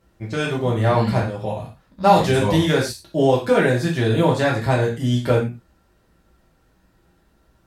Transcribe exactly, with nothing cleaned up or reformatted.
就是如果你要看的话，嗯、那我觉得第一个，我个人是觉得，因为我这样子看了一跟